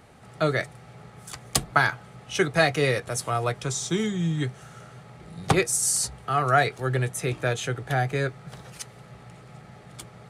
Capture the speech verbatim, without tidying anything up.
Okay. Wow. Sugar packet. That's what I like to see. Yes. All right. We're going to take that sugar packet.